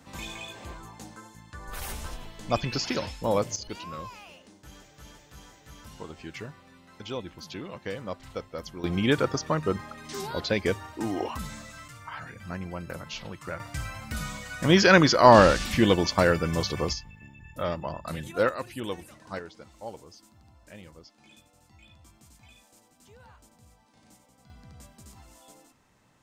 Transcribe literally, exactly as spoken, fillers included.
Nothing to steal. Well, that's good to know for the future. Agility plus two. Okay, not that that's really needed at this point, but I'll take it. Ooh, ninety-one damage. Holy crap! And these enemies are a few levels higher than most of us. Um, well, I mean, they're a few levels higher than all of us, any of us.